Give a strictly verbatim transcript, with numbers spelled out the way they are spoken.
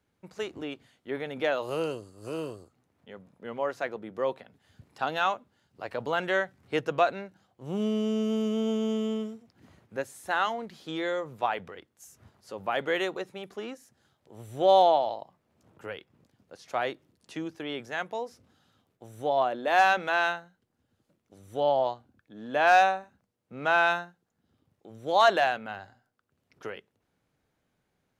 completely, you're going to get a your, your motorcycle will be broken. Tongue out, like a blender, hit the button. The sound here vibrates. So vibrate it with me, please. Va. Great. Let's try two, three examples. Zalama, zalama, zalama. Great.